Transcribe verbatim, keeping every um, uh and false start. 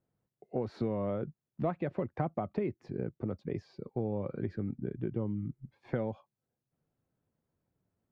och så verkar folk tappa aptit på något vis. Och liksom de får